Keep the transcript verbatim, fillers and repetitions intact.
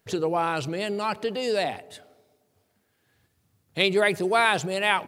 to the wise men not to do that. And you direct the wise men out